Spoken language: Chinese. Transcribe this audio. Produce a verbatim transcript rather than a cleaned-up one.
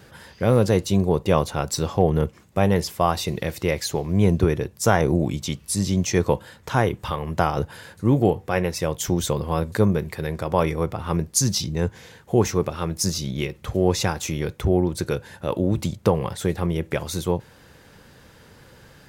然而在经过调查之后呢， Binance 发现 F T X 所面对的债务以及资金缺口太庞大了，如果 Binance 要出手的话，根本可能搞不好也会把他们自己呢，或许会把他们自己也拖下去，也拖入这个呃无底洞啊，所以他们也表示说